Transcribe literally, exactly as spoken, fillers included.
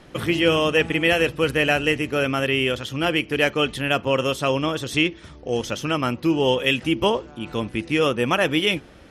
Ojillo de primera después del Atlético de Madrid y Osasuna, victoria colchonera por dos a uno, eso sí, Osasuna mantuvo el tipo y compitió de maravilla.